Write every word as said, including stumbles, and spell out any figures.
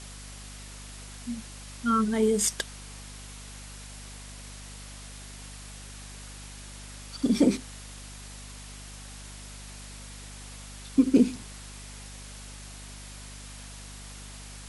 हाँ, हाईएस्ट।